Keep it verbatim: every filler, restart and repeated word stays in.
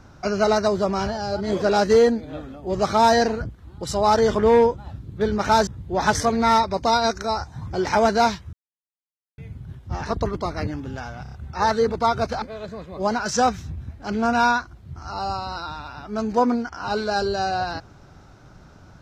ثلاثة وثمانين وثلاثين وذخائر وصواريخ له بالمخازن، وحصلنا بطائق الحوثة. حط البطاقة جنب بالله، هذه بطاقة، ونأسف أننا من ضمن ال